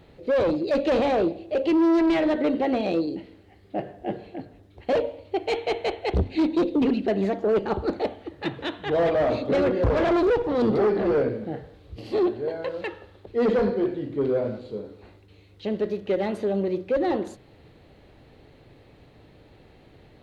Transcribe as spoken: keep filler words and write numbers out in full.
Sei, é que rei, é que a minha merda plempanei. Non riparisa con ela. Ora non lo conto. Et j'ai une petite cadence. J'ai une petite cadence, donc vous dites cadence.